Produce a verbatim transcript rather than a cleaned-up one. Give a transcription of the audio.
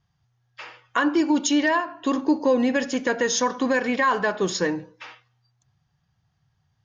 Handik gutxira Turkuko unibertsitate sortu berrira aldatu zen.